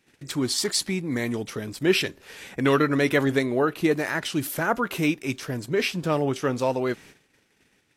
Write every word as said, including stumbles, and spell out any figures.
to a six-speed manual transmission. In order to make everything work, he had to actually fabricate a transmission tunnel which runs all the way